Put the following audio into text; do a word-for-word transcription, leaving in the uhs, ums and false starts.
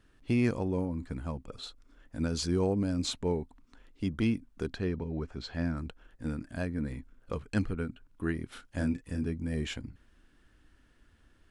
He alone can help us. And as the old man spoke, he beat the table with his hand in an agony of impotent grief and indignation.